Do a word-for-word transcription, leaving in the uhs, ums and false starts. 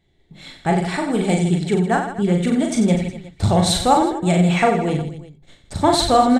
قال لك حول هذه الجملة إلى جملة النفي. transform يعني حول. transform